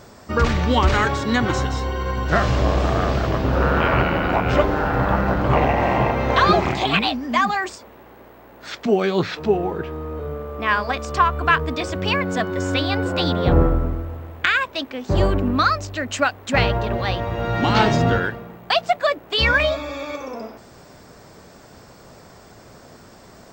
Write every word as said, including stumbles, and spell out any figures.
Number one arch nemesis. Oh, can it, fellers? Spoil sport. Now let's talk about the disappearance of the Sand Stadium. I think a huge monster truck dragged it away. Monster? It's a good theory.